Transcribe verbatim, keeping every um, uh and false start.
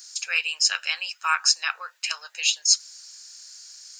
ratings of any Fox network television